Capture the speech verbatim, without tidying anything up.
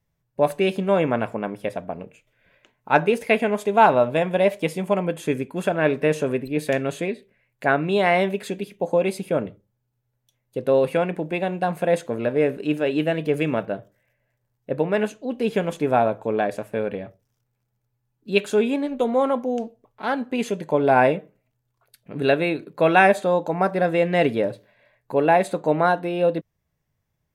που αυτοί έχει νόημα να έχουν αμυχές απάνω τους. Αντίστοιχα, η χιονοστιβάδα δεν βρέθηκε σύμφωνα με τους ειδικούς αναλυτές της Σοβιετικής Ένωσης καμία ένδειξη ότι είχε υποχωρήσει χιόνι. Και το χιόνι που πήγαν ήταν φρέσκο, δηλαδή είδανε και βήματα. Επομένως, ούτε η χιονοστιβάδα κολλάει στα θεωρία. Η εξωγήινη είναι το μόνο που, αν πεις ότι κολλάει, δηλαδή κολλάει στο κομμάτι ραδιενέργειας, κολλάει στο κομμάτι ότι